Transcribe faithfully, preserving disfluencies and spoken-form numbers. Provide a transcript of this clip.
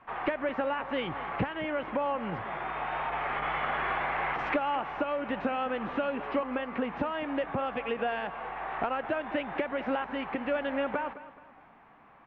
Gebre Selassie, can he respond? Scar so determined, so strong mentally, timed it perfectly there, and I don't think Gebre Selassie can do anything about it.